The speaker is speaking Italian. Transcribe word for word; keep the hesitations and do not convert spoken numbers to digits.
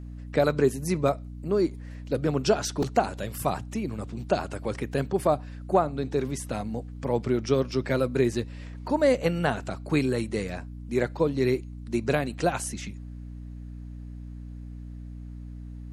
Calabrese, Ziba, noi l'abbiamo già ascoltata, infatti, in una puntata qualche tempo fa, quando intervistammo proprio Giorgio Calabrese. Come è nata quella idea di raccogliere dei brani classici